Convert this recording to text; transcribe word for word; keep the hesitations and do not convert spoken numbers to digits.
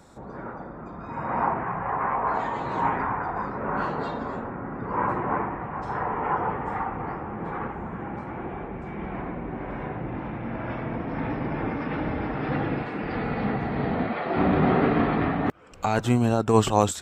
आज भी मेरा दोस्त